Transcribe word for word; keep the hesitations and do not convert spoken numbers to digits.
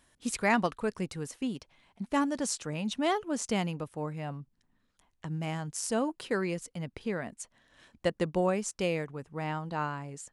He scrambled quickly to his feet and found that a strange man was standing before him. A man so curious in appearance that the boy stared with round eyes.